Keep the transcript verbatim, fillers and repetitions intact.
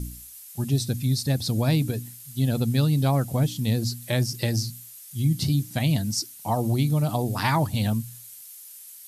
we're just a few steps away. But, you know, the million-dollar question is, as as U T fans, are we going to allow him